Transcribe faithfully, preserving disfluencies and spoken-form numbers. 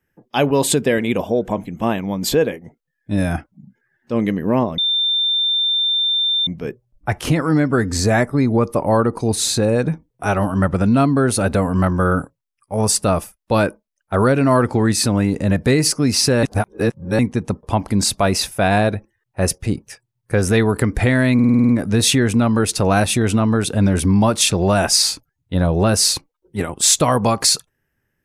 I will sit there and eat a whole pumpkin pie in one sitting. Yeah. Don't get me wrong. But I can't remember exactly what the article said. I don't remember the numbers. I don't remember all the stuff. But I read an article recently, and it basically said that they think that the pumpkin spice fad has peaked because they were comparing this year's numbers to last year's numbers, and there's much less, you know, less, you know, Starbucks